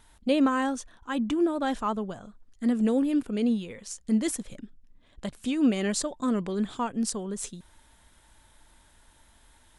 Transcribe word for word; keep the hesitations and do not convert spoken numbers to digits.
Nay, Myles, I do know thy father well, and have known him for many years, and this of him, that few men are so honourable in heart and soul as he.